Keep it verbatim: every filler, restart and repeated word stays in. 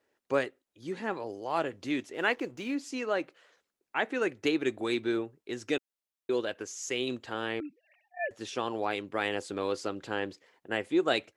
but you have a lot of dudes. And I can, do you see like, I feel like David Ugwoegbu is going to build at the same time as Deshaun White and Brian Asamoah sometimes. And I feel like